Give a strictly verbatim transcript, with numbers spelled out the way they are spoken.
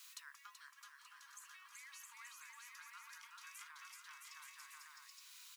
Enter eleven wheels. Rear spoilers. Remote engine start.